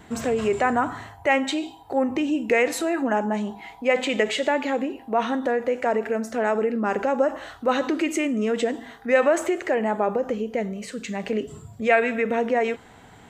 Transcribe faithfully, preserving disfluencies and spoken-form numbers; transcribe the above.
स्थळी येताना त्यांची कोणतीही गैरसोय होणार नाही याची दक्षता घ्यावी। वाहनतळ ते कार्यक्रम स्थळावरील मार्गावर वाहतुकीचे नियोजन व्यवस्थित करण्याबाबतही त्यांनी सूचना केली। यावेळी विभागीय आयुक्त